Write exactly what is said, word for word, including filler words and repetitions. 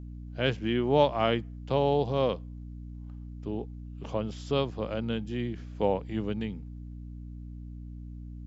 As we walked, I told her to conserve her energy for evening.